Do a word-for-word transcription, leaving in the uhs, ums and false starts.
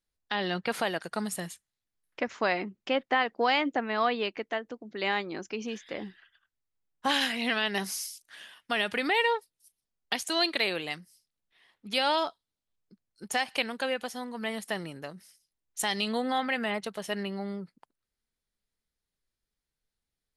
Aló, ¿qué fue lo que cómo estás? ¿Qué fue? ¿Qué tal? Cuéntame, oye, ¿qué tal tu cumpleaños? ¿Qué hiciste? Ay, hermana. Bueno, primero, estuvo increíble. Yo, sabes que nunca había pasado un cumpleaños tan lindo. O sea, ningún hombre me ha hecho pasar ningún